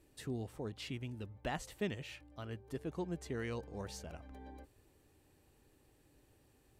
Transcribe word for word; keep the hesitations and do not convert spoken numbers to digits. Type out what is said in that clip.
tool for achieving the best finish on a difficult material or setup.